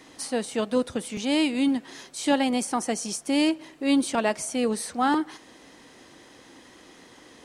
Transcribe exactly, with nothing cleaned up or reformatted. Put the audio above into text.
sur d'autres sujets, une sur les naissances assistées, une sur l'accès aux soins.